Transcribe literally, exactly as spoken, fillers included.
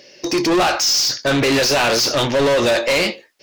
Titulats en Belles Arts amb valor de E